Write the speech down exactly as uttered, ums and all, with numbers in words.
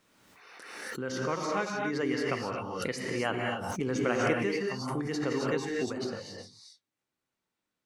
L'escorça grisa i escamosa, estriada, i les branquetes amb fulles caduques pubescents.